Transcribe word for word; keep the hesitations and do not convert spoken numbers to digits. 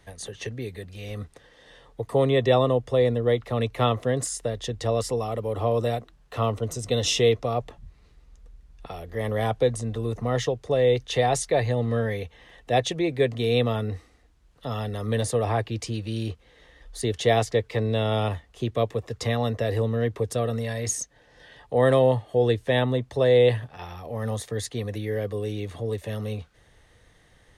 And so it should be a good game. Waconia Delano play in the Wright County Conference. That should tell us a lot about how that conference is going to shape up. Uh, Grand Rapids and Duluth Marshall play. Chaska Hill Murray. That should be a good game on on uh, Minnesota Hockey T V. See if Chaska can uh, keep up with the talent that Hill Murray puts out on the ice. Orono Holy Family play. Uh, Orono's first game of the year, I believe. Holy Family